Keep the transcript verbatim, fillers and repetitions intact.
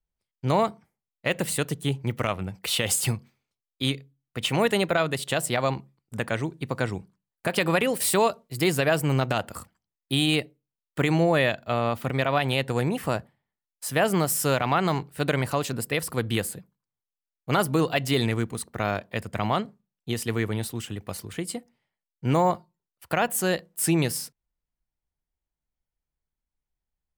Но это все-таки неправда, к счастью. И почему это неправда, сейчас я вам докажу и покажу. Как я говорил, все здесь завязано на датах. И прямое э, формирование этого мифа связано с романом Федора Михайловича Достоевского «Бесы». У нас был отдельный выпуск про этот роман. Если вы его не слушали, послушайте. Но вкратце Цимис